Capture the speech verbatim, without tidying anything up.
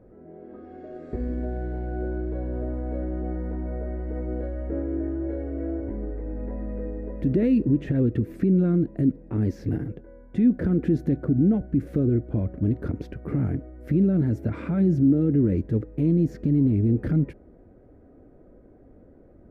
Today we travel to Finland and Iceland, two countries that could not be further apart when it comes to crime. Finland has the highest murder rate of any Scandinavian country.